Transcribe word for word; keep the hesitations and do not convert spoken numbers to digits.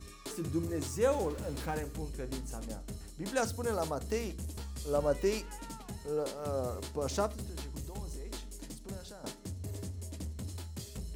Este Dumnezeul în care îmi pun credința mea. Biblia spune la Matei, la Matei la, uh, pe șaptesprezece cu douăzeci, spune așa: